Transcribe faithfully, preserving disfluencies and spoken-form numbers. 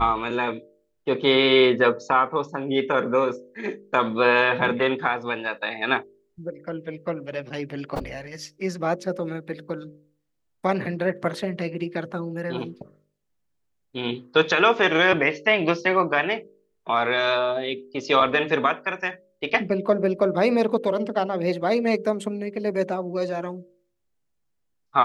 हाँ मतलब, क्योंकि जब साथ हो संगीत और दोस्त, तब अ, हर दिन खास बन जाता है है ना। बिल्कुल बिल्कुल मेरे भाई, बिल्कुल यार, इस इस बात से तो मैं बिल्कुल वन हंड्रेड परसेंट एग्री करता हूँ मेरे भाई। हम्म। हम्म तो चलो फिर भेजते हैं एक दूसरे को गाने, और अ, एक किसी और दिन फिर बात करते हैं, ठीक है। बिल्कुल बिल्कुल भाई, मेरे को तुरंत गाना भेज भाई, मैं एकदम सुनने के लिए बेताब हुआ जा रहा हूँ। हाँ।